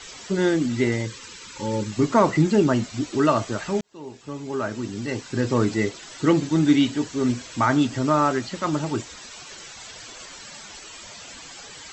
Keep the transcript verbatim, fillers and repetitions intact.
저는 이제 어, 물가가 굉장히 많이 올라갔어요. 한국도 그런 걸로 알고 있는데, 그래서 이제 그런 부분들이 조금 많이 변화를 체감을 하고 있어요.